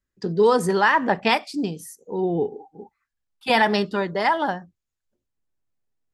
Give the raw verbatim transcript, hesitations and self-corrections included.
Do doze lá, da Katniss, o, o- que era mentor dela?